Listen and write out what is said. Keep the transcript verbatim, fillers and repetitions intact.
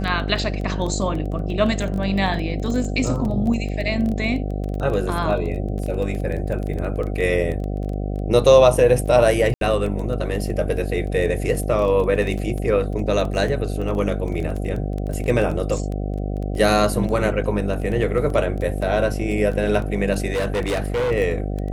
una playa que estás vos solo, por kilómetros no hay nadie. Entonces eso ah. es como muy diferente. Ah, pues está a... bien, es algo diferente al final, porque no todo va a ser estar ahí aislado del mundo. También si te apetece irte de fiesta o ver edificios junto a la playa, pues es una buena combinación. Así que me la anoto. Ya son buenas recomendaciones. Yo creo que para empezar así a tener las primeras ideas de viaje